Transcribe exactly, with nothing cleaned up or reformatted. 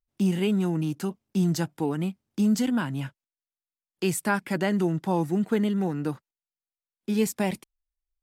in Regno Unito, in Giappone, in Germania. E sta accadendo un po' ovunque nel mondo. Gli esperti